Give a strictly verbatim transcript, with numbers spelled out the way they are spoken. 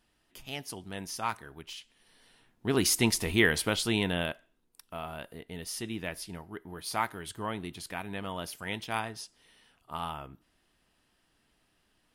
canceled men's soccer, which really stinks to hear, especially in a uh, in a city that's, you know, where soccer is growing. They just got an M L S franchise. Um,